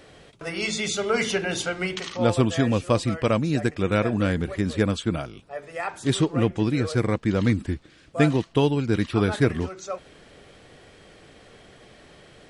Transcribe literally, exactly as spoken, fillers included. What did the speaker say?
La solución más fácil para mí es declarar una emergencia nacional. Eso lo podría hacer rápidamente. Tengo todo el derecho de hacerlo.